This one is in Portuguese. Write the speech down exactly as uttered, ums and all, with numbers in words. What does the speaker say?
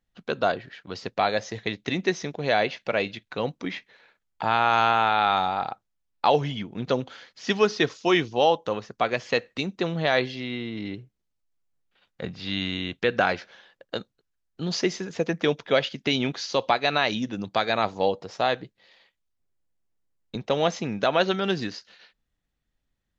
de pedágios. Você paga cerca de trinta e cinco reais para ir de Campos a... ao Rio. Então, se você for e volta, você paga setenta e um reais de, de pedágio. Eu não sei se é setenta e um, porque eu acho que tem um que só paga na ida, não paga na volta, sabe? Então, assim, dá mais ou menos isso.